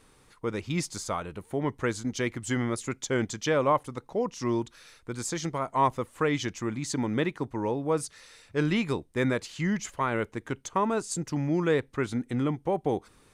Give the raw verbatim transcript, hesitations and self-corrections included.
Whether he's decided if former President Jacob Zuma must return to jail after the courts ruled the decision by Arthur Fraser to release him on medical parole was illegal. Then that huge fire at the Kutama Sintumule prison in Limpopo.